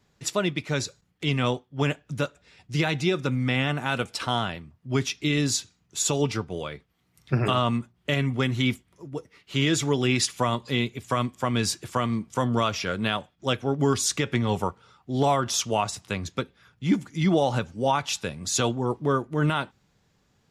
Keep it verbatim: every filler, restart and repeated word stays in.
It's funny because, you know, when the the idea of the man out of time, which is Soldier Boy, mm-hmm. um, and when he he is released from from from his from from Russia. Now, like we're we're skipping over large swaths of things, but you you all have watched things, so we're we're we're not